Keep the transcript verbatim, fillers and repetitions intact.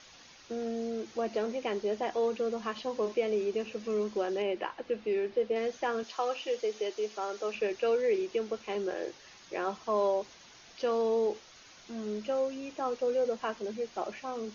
嗯，我整体感觉在欧洲的话，生活便利一定是不如国内的。就比如这边像超市这些地方，都是周日一定不开门，然后周，嗯，周一到周六的话，可能是早上